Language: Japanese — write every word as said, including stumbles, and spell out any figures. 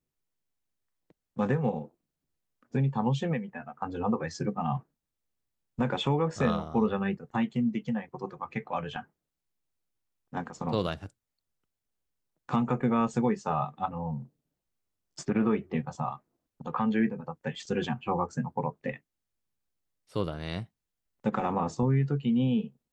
まあでも、普通に楽しめみたいな感じなんとかにするかな。なんか小学生の頃じゃああ、ないと体験できないこととか結構あるじゃん。なんかその、そうだね。感覚がすごいさ、あの、鋭いっていうかさ、あと感情豊かだったりするじゃん、小学生の頃って。そうだね。だからまあそういう時に、